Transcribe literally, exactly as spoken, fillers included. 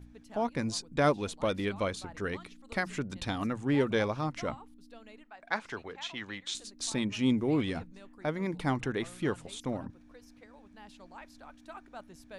Hawkins, doubtless by the advice of Drake, captured the town of Rio de la Hacha, after which he reached Saint Jean Guilloy, having encountered a fearful storm.